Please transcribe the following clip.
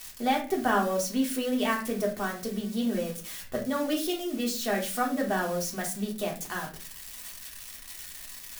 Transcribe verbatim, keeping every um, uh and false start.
Let the bowels be freely acted upon to begin with, but no weakening discharge from the bowels must be kept up.